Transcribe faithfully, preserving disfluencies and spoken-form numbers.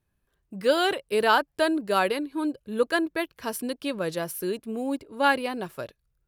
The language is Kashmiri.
غٲر اِرادتن گاڑٮ۪ن ہُنٛد لوٗکن پٮ۪ٹھ کھسنہٕ کہِ وجہ سۭتۍ موٗدۍ واریاہ نفر۔